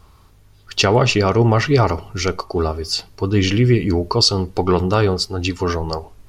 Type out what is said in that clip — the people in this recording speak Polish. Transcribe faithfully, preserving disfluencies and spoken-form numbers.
Chciałaś jaru, masz jar — rzekł kulawiec, podejrzliwie i ukosem poglądając na dziwożonę.